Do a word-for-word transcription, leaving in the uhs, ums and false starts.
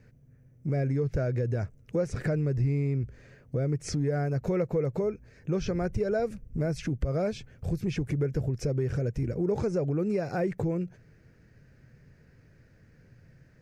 מעליות האגדה. הוא היה שחקן מדהים, הוא היה מצוין, הכל הכל הכל. לא שמעתי עליו מאז שהוא פרש, חוץ משהוא קיבל את החולצה בהיכל הטילה. הוא לא חזר, הוא לא נהיה אייקון